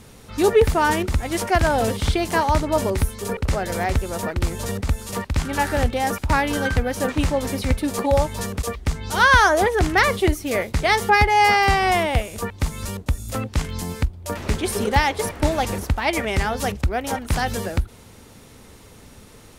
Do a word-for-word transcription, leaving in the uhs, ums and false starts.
You'll be fine. I just gotta shake out all the bubbles. Whatever, I give up on you. You're not gonna dance party like the rest of the people because you're too cool? Oh, there's a mattress here. Dance party! Did you see that? I just pulled like a Spider-Man. I was like running on the side of the